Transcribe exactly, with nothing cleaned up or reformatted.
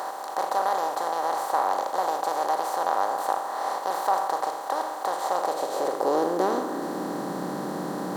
perché è una legge universale, la legge della risonanza, il fatto che tutto ciò che ci circonda